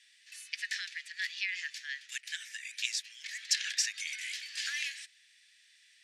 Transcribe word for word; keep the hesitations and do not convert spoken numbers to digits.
It's a conference. I'm not here to have fun. But nothing is more intoxicating. I am...